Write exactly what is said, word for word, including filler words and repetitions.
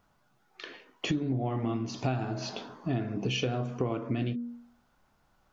Two more months passed, and the shelf brought many